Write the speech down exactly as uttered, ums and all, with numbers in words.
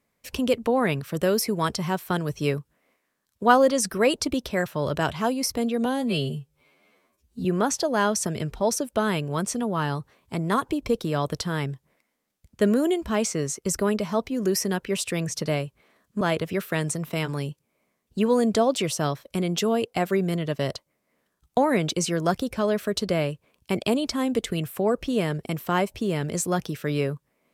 can get boring for those who want to have fun with you. While it is great to be careful about how you spend your money, you must allow some impulsive buying once in a while and not be picky all the time. The moon in Pisces is going to help you loosen up your strings today, in light of your friends and family. You will indulge yourself and enjoy every minute of it. Orange is your lucky color for today, and any time between four p m and five p m is lucky for you.